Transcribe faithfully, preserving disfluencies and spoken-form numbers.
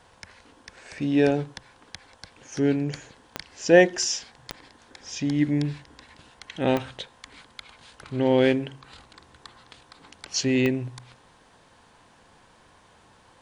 vier, fünf, sechs, sieben, acht, neun, zehn,